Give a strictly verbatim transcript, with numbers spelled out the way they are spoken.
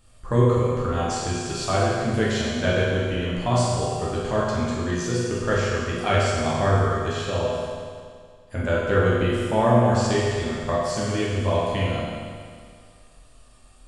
Procope pronounced his decided conviction that it would be impossible for the tartan to resist the pressure of the ice in the harbor of the shelf, and that there would be far more safety in the proximity of the volcano.